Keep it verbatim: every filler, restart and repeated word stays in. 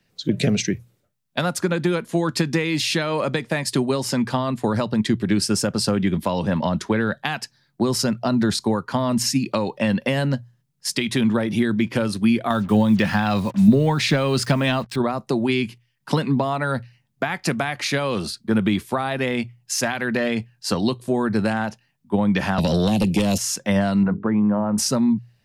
It's good chemistry. And that's going to do it for today's show. A big thanks to Wilson Conn for helping to produce this episode. You can follow him on Twitter at Wilson underscore Conn, C O N N. Stay tuned right here because we are going to have more shows coming out throughout the week. Clinton Bonner, back-to-back shows, going to be Friday, Saturday. So look forward to that. Going to have a lot of guests and bringing on some